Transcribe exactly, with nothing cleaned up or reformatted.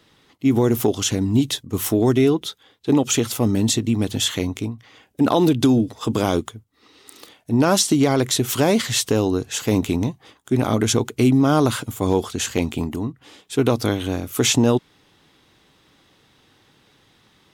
Die worden volgens hem niet bevoordeeld ten opzichte van mensen die met een schenking een ander doel gebruiken. En naast de jaarlijkse vrijgestelde schenkingen kunnen ouders ook eenmalig een verhoogde schenking doen, zodat er uh, versneld